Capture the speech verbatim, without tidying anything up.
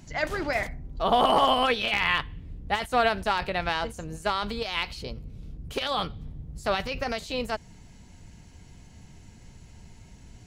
It's everywhere. Oh, yeah. That's what I'm talking about. It's... Some zombie action. Kill him. So I think the machine's on...